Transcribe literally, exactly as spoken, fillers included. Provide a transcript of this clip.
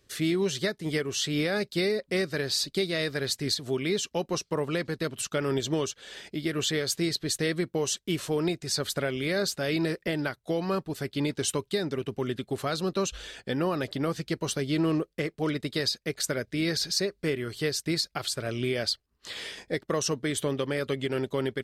φύους για την Γερουσία και, έδρες, και για έδρες της Βουλής, όπως προβλέπεται από τους κανονισμούς. Η γερουσιαστής πιστεύει πως η φωνή της Αυστραλίας θα είναι ένα κόμμα που θα κινείται στο κέντρο του πολιτικού φάσματος, ενώ ανακοινώθηκε πως θα γίνουν πολιτικές εκστρατείες σε περιοχές της Αυστραλίας. Εκπρόσωποι στον τομέα των κοινωνικών υπηρεσιών